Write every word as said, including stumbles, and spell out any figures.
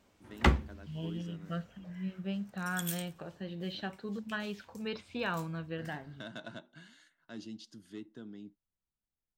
Vende cada coisa, é, né? Gosta de inventar, né? Gosta de deixar tudo mais comercial, na verdade. A gente vê também